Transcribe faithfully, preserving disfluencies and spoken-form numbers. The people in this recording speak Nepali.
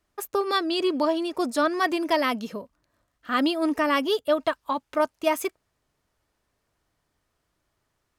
वास्तवमा मेरी बहिनीको जन्मदिनका लागि हो। हामी उनका लागि एउटा अप्रत्याशित